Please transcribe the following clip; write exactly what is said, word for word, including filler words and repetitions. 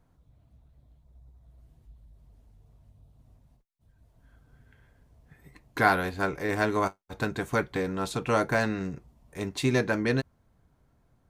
Claro, es, al- es algo bastante fuerte. Nosotros acá en, en Chile también